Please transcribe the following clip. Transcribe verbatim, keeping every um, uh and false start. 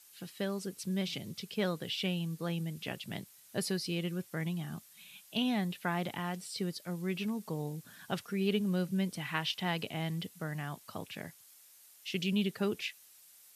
fulfills its mission to kill the shame, blame, and judgment associated with burning out, and Fried adds to its original goal of creating a movement to hashtag end burnout culture. Should you need a coach?